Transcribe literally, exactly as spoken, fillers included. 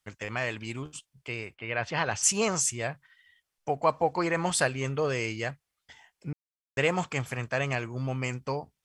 el tema del virus, que, que gracias a la ciencia, poco a poco iremos saliendo de ella. Tendremos que enfrentar en algún momento